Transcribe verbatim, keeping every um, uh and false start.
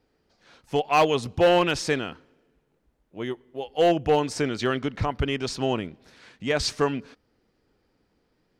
For I was born a sinner. We were all born sinners. You're in good company this morning. Yes, from